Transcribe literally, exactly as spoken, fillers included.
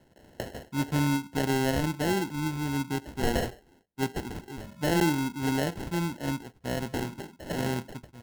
you can get around very easily this way with very relaxing and affordable electric